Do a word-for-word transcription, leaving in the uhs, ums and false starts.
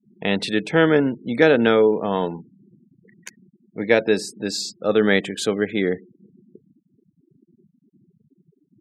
And to determine, you got to know, um, we got this, this other matrix over here.